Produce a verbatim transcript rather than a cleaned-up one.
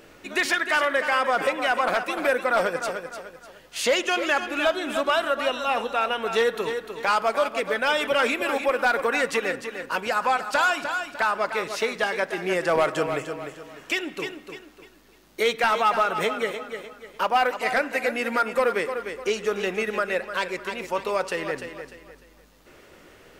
দেশের কারণে কাবা ভেঙে আবার হাতিম বের করা হয়েছে। সেই জন্য আব্দুল্লাহ বিন জুবাইর রাদিয়াল্লাহু তাআলা যেহেতু কাবাঘরকে বেনা ইব্রাহিমের উপর দাঁড় করিয়েছিলেন, আমি আবার চাই কাবাকে সেই জায়গাতে নিয়ে যাওয়ার জন্য। কিন্তু এই কাবা আবার ভেঙে আবার এখান থেকে নির্মাণ করবে, এই জন্য নির্মাণের আগে তিনি ফতোয়া চাইলেন।